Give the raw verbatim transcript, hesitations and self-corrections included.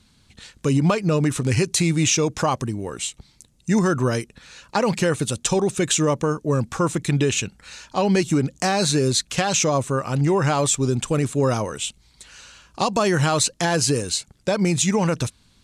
but you might know me from the hit T V show Property Wars. You heard right. I don't care if it's a total fixer-upper or in perfect condition. I will make you an as-is cash offer on your house within twenty-four hours. I'll buy your house as is. That means you don't have to